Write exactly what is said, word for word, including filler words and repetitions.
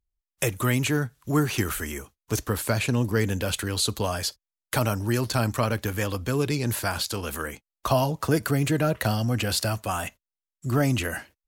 At Grainger, we're here for you with professional-grade industrial supplies. Count on real-time product availability and fast delivery. Call, click Grainger dot com, or just stop by. Grainger,